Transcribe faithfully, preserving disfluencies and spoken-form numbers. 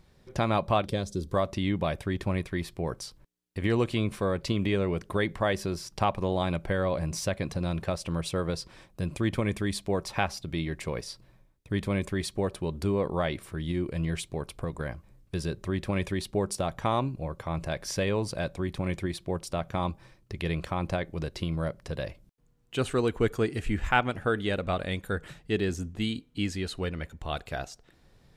Time Out Podcast is brought to you by three twenty-three Sports. If you're looking for a team dealer with great prices, top-of-the-line apparel, and second-to-none customer service, then three twenty-three Sports has to be your choice. three twenty-three Sports will do it right for you and your sports program. Visit three twenty-three sports dot com or contact sales at three twenty-three sports dot com to get in contact with a team rep today. Just really quickly, if you haven't heard yet about Anchor, it is the easiest way to make a podcast.